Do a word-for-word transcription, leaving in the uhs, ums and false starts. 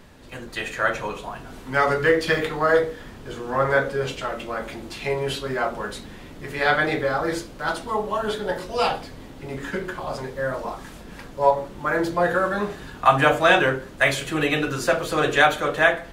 and the discharge hose line. Now the big takeaway is run that discharge line continuously upwards. If you have any valleys, that's where water is going to collect, and you could cause an airlock. Well, my name is Mike Irvin. I'm Jeff Lander. Thanks for tuning into this episode of Jabsco Tech.